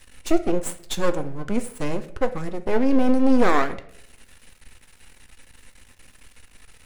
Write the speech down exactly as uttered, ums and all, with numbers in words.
She thinks the children will be safe provided they remain in the yard.